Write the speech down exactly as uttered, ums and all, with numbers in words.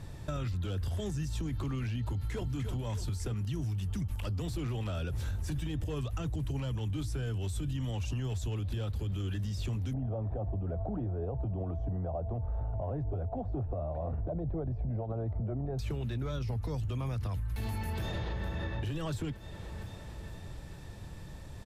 De la transition écologique au cœur de Thouars ce samedi, on vous dit tout dans ce journal. C'est une épreuve incontournable en Deux-Sèvres. Ce dimanche, Niort sera le théâtre de l'édition deux mille vingt-quatre de la Coulée Verte, dont le semi-marathon reste la course phare. La météo à l'issue du journal avec une domination des nuages encore demain matin. Génération